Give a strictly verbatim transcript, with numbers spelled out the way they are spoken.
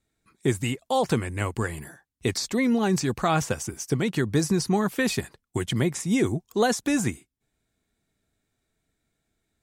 is the ultimate no-brainer. It streamlines your processes to make your business more efficient, which makes you less busy.